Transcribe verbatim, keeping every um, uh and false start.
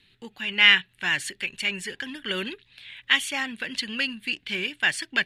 Ukraine và sự cạnh tranh giữa các nước lớn, a sê an vẫn chứng minh vị thế và sức bật